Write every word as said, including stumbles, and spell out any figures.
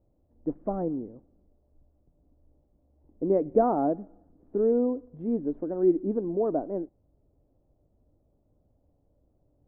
define you. And yet God, through Jesus, we're going to read even more about it. Man,